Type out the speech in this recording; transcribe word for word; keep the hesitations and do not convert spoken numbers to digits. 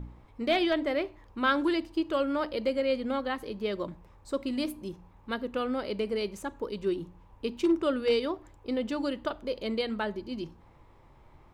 nde yontere ma ngule kiki tolno e degré nogas e jeegom soki lesdi maki tolno e degré sappo e joyi e cimtol weeyo ina jogori tobde e nden balde didi